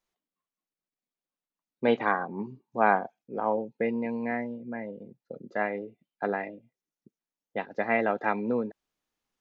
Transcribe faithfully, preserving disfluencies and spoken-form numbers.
ไม่ถามว่าเราเป็นยังไงไม่สนใจอะไรอยากจะให้เราทำนู่น